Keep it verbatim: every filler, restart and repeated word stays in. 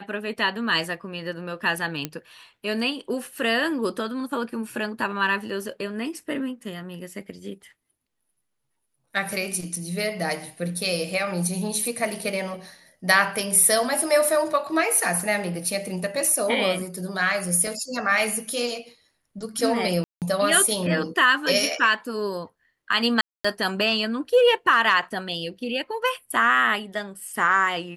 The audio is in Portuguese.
aproveitado mais a comida do meu casamento. Eu nem. O frango, todo mundo falou que o frango tava maravilhoso. Eu nem experimentei, amiga, você acredita? Acredito, de verdade, porque realmente a gente fica ali querendo dar atenção, mas o meu foi um pouco mais fácil, né, amiga? Tinha trinta pessoas É, e tudo mais, o seu tinha mais do que do que o né? meu. Então, E eu, eu assim, tava, de é, fato, animada também. Eu não queria parar também. Eu queria conversar e dançar